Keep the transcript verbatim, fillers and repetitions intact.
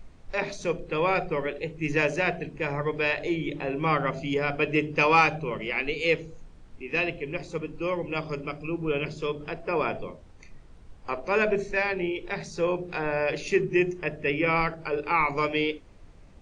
احسب تواتر الاهتزازات الكهربائية المارة فيها، بدي التواتر يعني اف، لذلك بنحسب الدور وبناخذ مقلوب ونحسب التواتر. الطلب الثاني احسب شدة التيار الأعظمي